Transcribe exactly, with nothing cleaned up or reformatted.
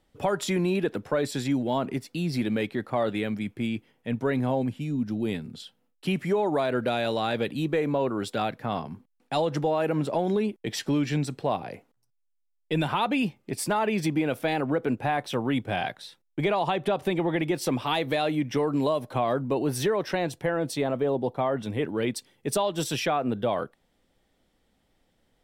Parts you need at the prices you want, it's easy to make your car the M V P and bring home huge wins. Keep your ride or die alive at ebay motors dot com. Eligible items only, exclusions apply. In the hobby, it's not easy being a fan of ripping packs or repacks. We get all hyped up thinking we're going to get some high-value Jordan Love card, but with zero transparency on available cards and hit rates, it's all just a shot in the dark.